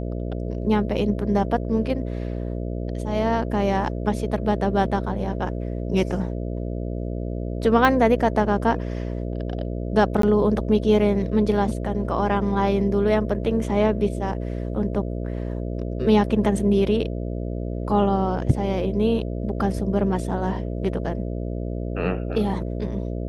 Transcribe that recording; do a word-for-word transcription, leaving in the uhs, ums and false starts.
nyampein pendapat mungkin saya kayak masih terbata-bata kali ya Kak, gitu. Cuma kan tadi kata Kakak gak perlu untuk mikirin menjelaskan ke orang lain dulu, yang penting saya bisa untuk meyakinkan sendiri kalau saya ini bukan sumber masalah gitu kan. Hmm. Ya. Mm.